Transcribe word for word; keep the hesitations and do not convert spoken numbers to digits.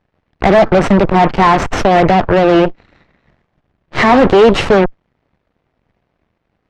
I don't listen to podcasts, so I don't really have a gauge for